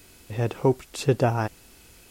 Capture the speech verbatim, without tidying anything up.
I had hoped to die.